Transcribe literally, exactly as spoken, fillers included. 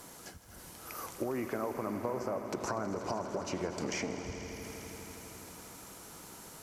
Or you can open them both up to prime the pump once you get the machine.